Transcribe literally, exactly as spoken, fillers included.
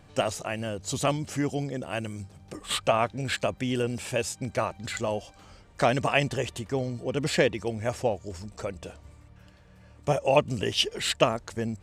dass eine Zusammenführung in einem starken, stabilen, festen Gartenschlauch keine Beeinträchtigung oder Beschädigung hervorrufen könnte. Bei ordentlich Starkwind